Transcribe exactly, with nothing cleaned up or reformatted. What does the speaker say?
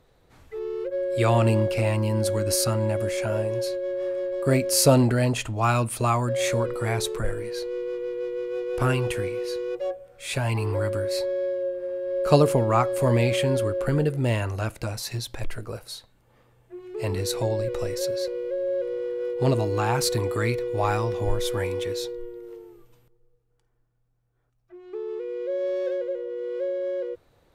Yawning canyons where the sun never shines. Great sun-drenched, wild-flowered, short-grass prairies. Pine trees. Shining rivers. Colorful rock formations where primitive man left us his petroglyphs and his holy places. One of the last and great wild horse ranges.